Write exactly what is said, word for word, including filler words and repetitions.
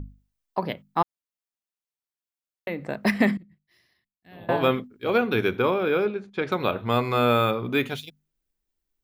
Okej, ja. Inte. Ja, Eh, vem, jag vet inte riktigt. Jag, jag är lite tveksam där. Men eh, det är kanske